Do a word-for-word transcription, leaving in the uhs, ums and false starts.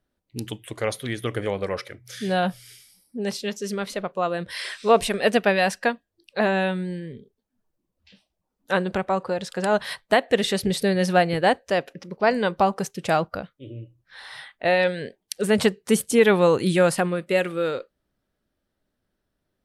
Ну, тут только растут, есть только велодорожки. Да. Начнется зима, все поплаваем. В общем, это повязка. Эм... А, ну про палку я рассказала. Таппер еще смешное название, да? Тэп. Это буквально палка-стучалка. Mm-hmm. Эм... Значит, тестировал ее самую первую